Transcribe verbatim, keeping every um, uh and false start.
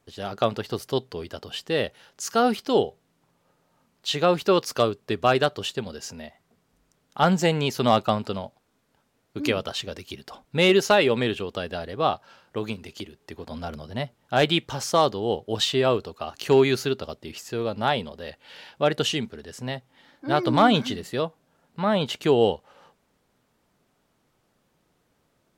じゃあアカウント一つ取っておいたとして、使う人を違う人を使うって場合だとしてもですね、安全にそのアカウントの受け渡しができると、うん、メールさえ読める状態であればログインできるっていうことになるのでね、 アイディー パスワードを教え合うとか共有するとかっていう必要がないので割とシンプルですね。であと毎日ですよ、毎日今日